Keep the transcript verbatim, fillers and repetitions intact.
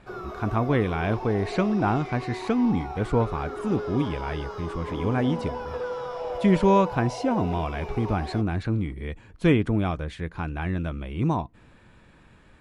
看他未来会生男还是生女的说法，自古以来也可以说是由来已久了。据说看相貌来推断生男生女，最重要的是看男人的眉毛。